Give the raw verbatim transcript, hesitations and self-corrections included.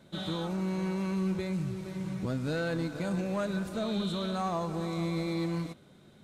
به وذلك هو الفوز العظيم.